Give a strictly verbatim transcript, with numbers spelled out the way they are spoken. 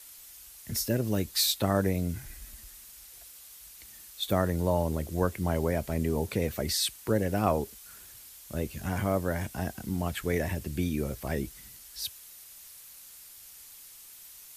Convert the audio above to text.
instead of like starting starting low and like working my way up, I knew, okay, if I spread it out, like however I, I, much weight I had to beat you, if I